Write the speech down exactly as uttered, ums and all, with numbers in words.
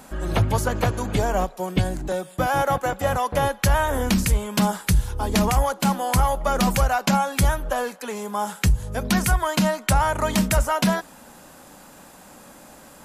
En las poses que tú quieras ponerte, pero prefiero que estés encima. Allá abajo está mojado, pero afuera caliente el clima. Empezamos en el carro y en casa del...